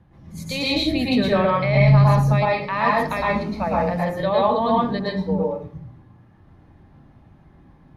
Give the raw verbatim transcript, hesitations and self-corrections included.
Station featured on air classified ads identified as a dog on bulletin board.